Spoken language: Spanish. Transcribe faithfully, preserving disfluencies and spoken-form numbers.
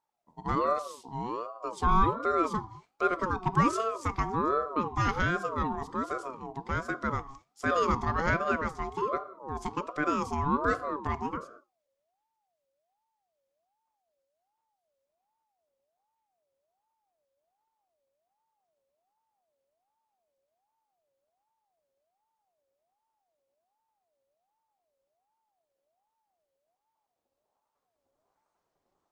Bueno, sí, soy todo eso, pero como que puedes ir sacando ventajas en algunas cosas en tu casa, pero salir a trabajar y más tranquilo, no sé qué te parece, ¿no? Platícanos.